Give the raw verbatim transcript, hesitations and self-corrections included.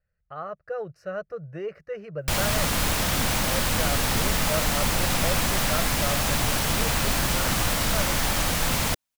आपका उत्साह तो देखते ही बनता है। ऐसे आपको और आपके बॉस के साथ काम करने के लिए कितना अच्छा होगा।